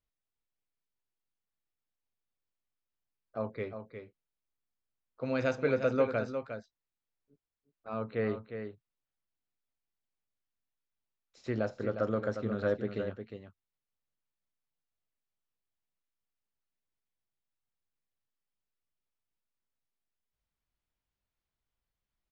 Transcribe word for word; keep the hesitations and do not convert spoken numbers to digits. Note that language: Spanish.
Ah, ok. Como esas pelotas locas. Ah, ok. Sí, las pelotas locas que uno usa de pequeño.